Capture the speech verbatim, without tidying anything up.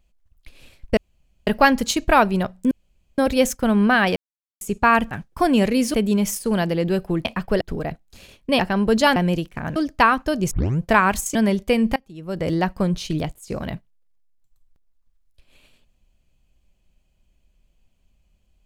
Per quanto ci provino, non riescono mai a si parta con il risultato di nessuna delle due culture a quelle culture, né la cambogiana né l'americana, il risultato di scontrarsi nel tentativo della conciliazione.